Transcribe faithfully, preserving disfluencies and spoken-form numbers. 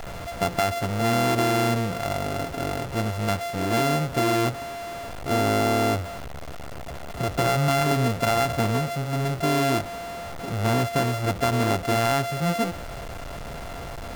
papasan uh, algunos accidentes o estar mal en el trabajo, ¿no? Simplemente no estar disfrutando lo que haces, no sé.